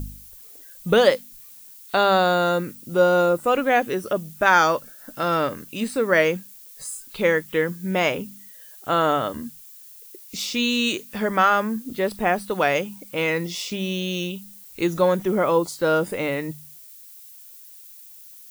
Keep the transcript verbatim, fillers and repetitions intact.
But um, the photograph is about um, Issa Rae's character, May. Um, she, her mom just passed away, and she is going through her old stuff and